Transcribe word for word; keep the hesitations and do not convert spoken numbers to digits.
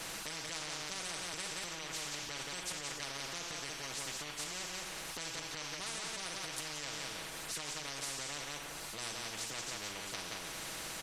el garantare adevărul și libertăților garantate de Constituție, pentru că mare parte din ele s-au transferat la administrațiile locale.